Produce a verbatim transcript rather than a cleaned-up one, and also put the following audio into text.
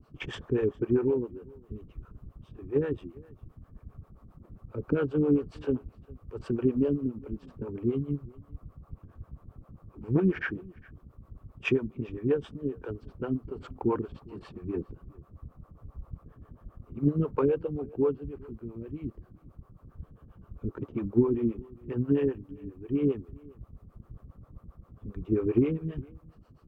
физическая природа этих связей оказывается по современным представлениям выше, чем известная константа скорости света. Именно поэтому Козырев и говорит о категории энергии, времени, где время